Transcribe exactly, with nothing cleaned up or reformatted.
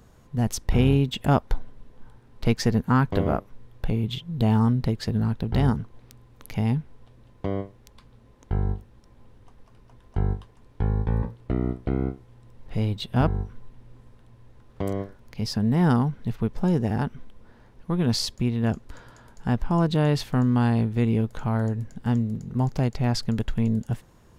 That's page up. Takes it an octave up. Page down takes it an octave down. Okay? Page up. Okay, so now, if we play that, we're going to speed it up. I apologize for my video card. I'm multitasking between a